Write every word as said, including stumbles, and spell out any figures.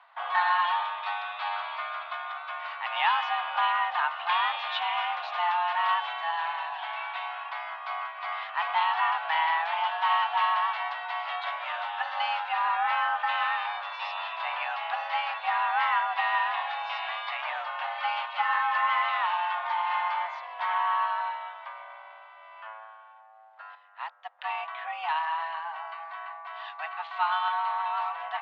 And yours and mine, our plans change now and after. I never marry leather. Do you believe your elders? Do you believe your elders? Do you believe your elders now? At the bakery aisle, we performed